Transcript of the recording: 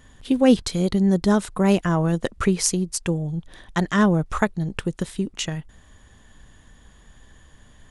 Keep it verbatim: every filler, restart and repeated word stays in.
He waited in the dove-grey hour that precedes dawn, an hour pregnant with the future.